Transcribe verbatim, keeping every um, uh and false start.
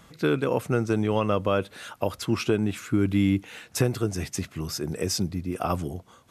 der offenen Seniorenarbeit auch zuständig für die Zentren sechzig plus in Essen, die die A W O